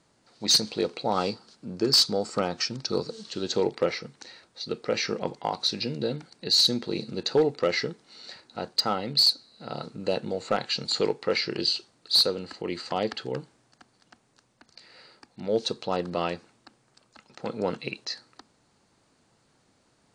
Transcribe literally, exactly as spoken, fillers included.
we simply apply this small fraction to, to the total pressure. So the pressure of oxygen then is simply the total pressure uh, times uh, that mole fraction. Total pressure is seven forty-five torr multiplied by zero point one eight.